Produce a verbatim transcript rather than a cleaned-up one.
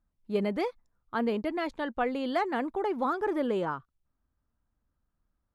என்னது, அந்த இன்டர்நேஷனல் பள்ளியில நன்கொடை வாங்குறது இல்லையா?